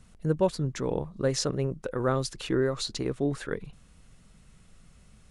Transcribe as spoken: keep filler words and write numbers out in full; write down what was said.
In the bottom drawer lay something that aroused the curiosity of all three.